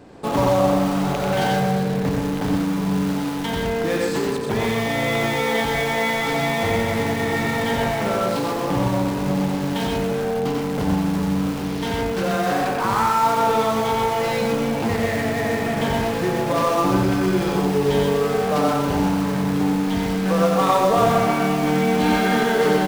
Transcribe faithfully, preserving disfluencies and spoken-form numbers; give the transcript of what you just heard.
But I wonder